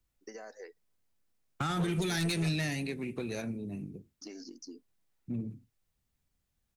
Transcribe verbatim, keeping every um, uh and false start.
इंतजार है। हाँ बिल्कुल आएंगे, मिलने आएंगे, बिल्कुल यार मिलने आएंगे। जी जी जी। हम्म।